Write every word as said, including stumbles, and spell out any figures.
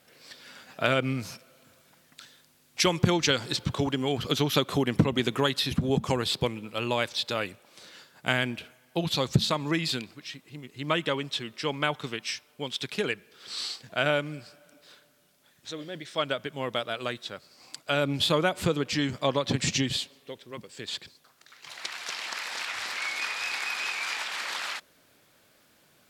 Um, John Pilger is, called him, is also called him probably the greatest war correspondent alive today. And also, for some reason, which he, he may go into, John Malkovich wants to kill him. Um, so we maybe find out a bit more about that later. Um, so without further ado, I'd like to introduce Doctor Robert Fisk.